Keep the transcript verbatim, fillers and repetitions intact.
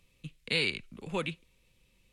øh, hurtigt.